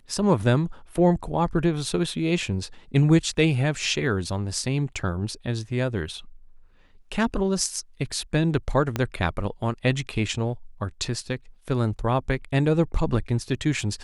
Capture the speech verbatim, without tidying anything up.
Some of them form cooperative associations in which they have shares on the same terms as the others. Capitalists expend a part of their capital on educational, artistic, philanthropic, and other public institutions